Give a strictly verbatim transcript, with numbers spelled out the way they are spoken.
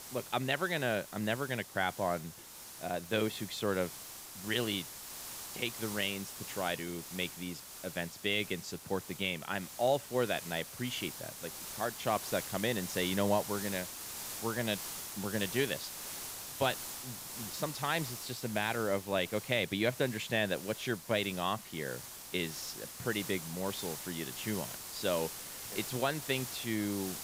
look, I'm never gonna, I'm never gonna crap on uh, those who sort of really take the reins to try to make these events big and support the game. I'm all for that, and I appreciate that. Like card shops that come in and say, you know what, we're gonna, we're gonna, we're gonna do this. But sometimes it's just a matter of like, okay, but you have to understand that what you're biting off here is a pretty big morsel for you to chew on. So it's one thing to